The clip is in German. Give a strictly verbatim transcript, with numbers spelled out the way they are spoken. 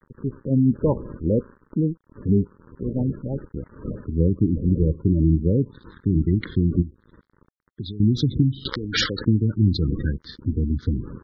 es ist dann doch letztlich nicht so ganz leicht. Sollte ich wieder von einem selbst den Weg finden, so muss ich mich der Schrecken der Einsamkeit überliefern.